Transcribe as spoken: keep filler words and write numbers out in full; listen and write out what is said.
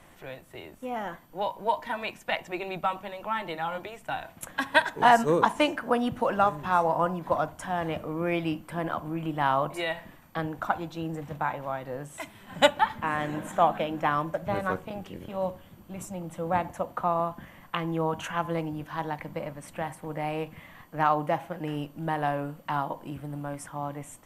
influences. Yeah. What what can we expect? Are we going to be bumping and grinding R and B style? um, I think when you put Love Power on, you've got to turn it really, turn it up really loud. Yeah. And cut your jeans into batty riders and start getting down. But then I think if you're listening to Ragtop Car and you're traveling and you've had like a bit of a stressful day, that will definitely mellow out even the most hardest